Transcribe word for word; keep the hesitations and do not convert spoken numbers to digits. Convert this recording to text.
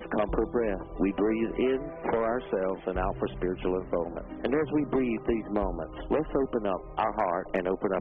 come for breath. We breathe in for ourselves and out for spiritual unfoldment. And as we breathe these moments, let's open up our heart and open up